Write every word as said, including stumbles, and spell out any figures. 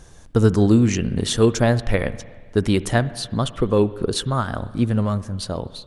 But the delusion is so transparent that the attempts must provoke a smile even among themselves.